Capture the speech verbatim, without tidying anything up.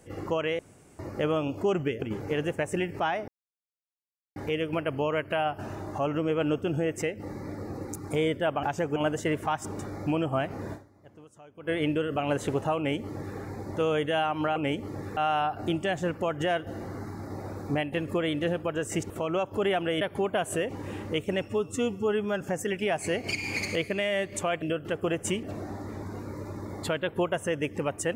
করে এবং করবে, এটা যে ফ্যাসিলিটি পায় এরকম একটা বড় একটা হলরুম এবার নতুন হয়েছে। এইটা আশা করি বাংলাদেশেরই ফার্স্ট মনে হয়, এত ছয় কোটির ইনডোর বাংলাদেশে কোথাও নেই। তো এটা আমরা নেই ইন্টারন্যাশনাল পর্যায়ের মেনটেন করে ইন্টারন্যাশনাল পর্যায়ে সিস্টেম ফলো আপ করি আমরা। এটা কোর্ট আছে, এখানে প্রচুর পরিমাণ ফ্যাসিলিটি আছে। এখানে ছয়টা ইনডোরটা করেছি, ছয়টা কোর্ট আছে দেখতে পাচ্ছেন।